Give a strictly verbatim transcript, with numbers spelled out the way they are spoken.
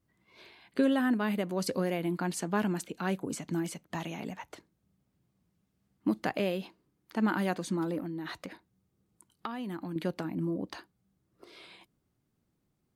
Kyllähän vaihdevuosioireiden kanssa varmasti aikuiset naiset pärjäilevät. Mutta ei, tämä ajatusmalli on nähty. Aina on jotain muuta.